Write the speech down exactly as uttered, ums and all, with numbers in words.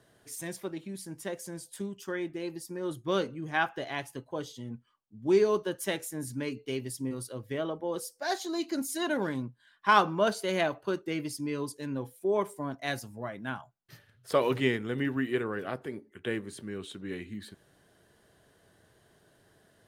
sense for the Houston Texans to trade Davis Mills, but you have to ask the question, will the Texans make Davis Mills available, especially considering how much they have put Davis Mills in the forefront as of right now? So, again, let me reiterate. I think Davis Mills should be a Houston